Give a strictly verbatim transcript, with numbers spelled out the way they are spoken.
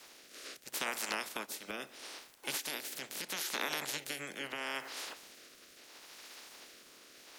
Die Zahlen sind nachvollziehbar. Ist der, ist der britischen L N G gegenüber